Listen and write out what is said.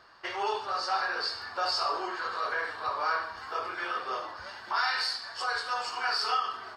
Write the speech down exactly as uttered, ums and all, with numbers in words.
em outras áreas da saúde, através do trabalho da primeira-dama. Mas só estamos começando.